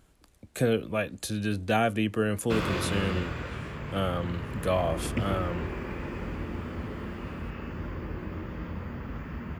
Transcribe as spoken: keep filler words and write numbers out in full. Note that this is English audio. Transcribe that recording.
like to just dive deeper and fully consume um, golf. Um,